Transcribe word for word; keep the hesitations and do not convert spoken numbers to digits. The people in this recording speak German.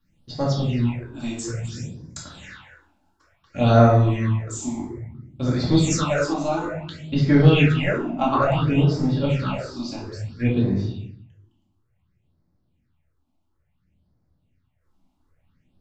Das war's mit dem Rätsel. Ähm, also ich muss jetzt noch erstmal sagen, ich gehöre dir, aber andere benutzen mich öfter als du selbst. Wer bin ich?